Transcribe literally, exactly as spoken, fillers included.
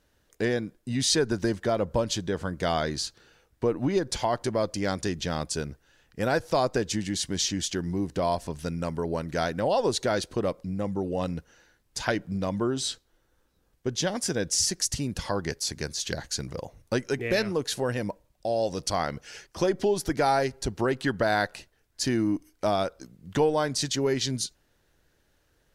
And you said that they've got a bunch of different guys, but we had talked about Deontay Johnson, and I thought that Juju Smith-Schuster moved off of the number one guy. Now, all those guys put up number one type numbers, but Johnson had sixteen targets against Jacksonville. Like, like yeah. Ben looks for him all the time. Claypool's the guy to break your back, to uh, goal line situations.